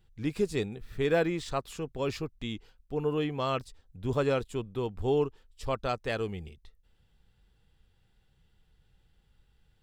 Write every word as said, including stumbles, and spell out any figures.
লিখেছেন ফেরারী সাতশো পঁয়ষট্টি, পনেরোই মার্চ, দুহাজার চোদ্দ ভোর ছটা তেরো মিনিট